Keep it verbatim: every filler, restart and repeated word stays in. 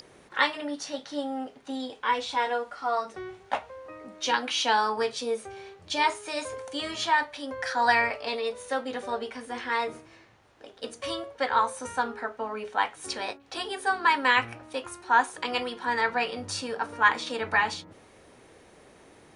I'm going to be taking the eyeshadow called Junk Show, which is just this fuchsia pink color, and it's so beautiful because it has, like, it's pink but also some purple reflex to it. Taking some of my MAC Fix Plus, I'm going to be putting that right into a flat shader brush.